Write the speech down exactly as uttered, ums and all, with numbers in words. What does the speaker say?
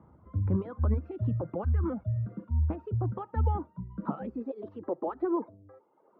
¡Qué miedo con ese hipopótamo! ¡Es hipopótamo! ¡Ay, ese es el hipopótamo!